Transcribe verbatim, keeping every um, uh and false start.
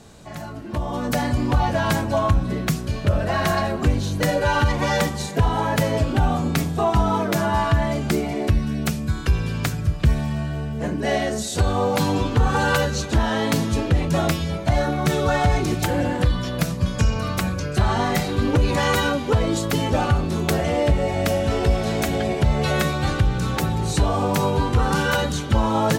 More than what I wanted, but I wish that I had started long before I did. And there's so much time to make up everywhere you turn. Time we have wasted on the way. So much more